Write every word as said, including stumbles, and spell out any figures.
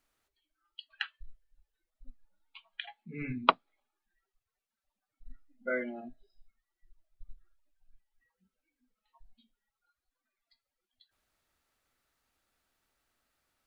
Mm. Very nice.